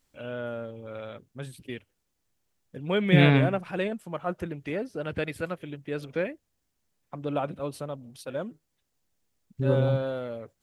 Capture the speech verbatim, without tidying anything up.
آه ماجستير. المهم يعني امم. انا حاليا في مرحله الامتياز، انا تاني سنه في الامتياز بتاعي. الحمد لله عدت اول سنه بسلام. الحمد لله. آه